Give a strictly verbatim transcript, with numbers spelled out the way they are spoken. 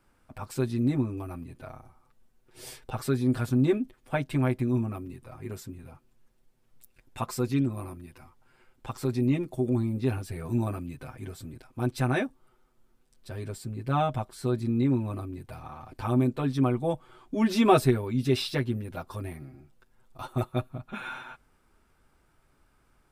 박서진님 응원합니다. 박서진 가수님 화이팅 화이팅 응원합니다. 이렇습니다. 박서진 응원합니다. 박서진님 고공행진 하세요. 응원합니다. 이렇습니다. 많지 않아요? 자, 이렇습니다. 박서진님 응원합니다. 다음엔 떨지 말고 울지 마세요. 이제 시작입니다. 건행.